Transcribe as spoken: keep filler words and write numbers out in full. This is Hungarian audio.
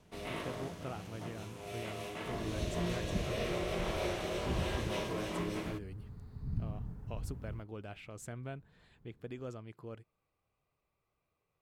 Találtam egy olyan, olyan előny a, a szuper megoldással szemben, mégpedig az, amikor